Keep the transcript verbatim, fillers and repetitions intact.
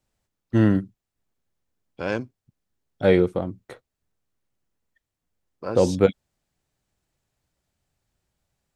امم. فاهم؟ ايوه فاهم. بس طب